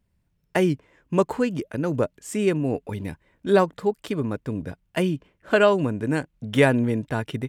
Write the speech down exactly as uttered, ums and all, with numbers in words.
ꯑꯩ ꯃꯈꯣꯏꯒꯤ ꯑꯅꯧꯕ ꯁꯤ. ꯑꯦꯝ. ꯑꯣ. ꯑꯣꯏꯅ ꯂꯥꯎꯊꯣꯛꯈꯤꯕ ꯃꯇꯨꯡꯗ ꯑꯩ ꯍꯔꯥꯎꯃꯟꯗꯅ ꯒ꯭ꯌꯥꯟ-ꯃꯦꯟ ꯇꯥꯈꯤꯗꯦ꯫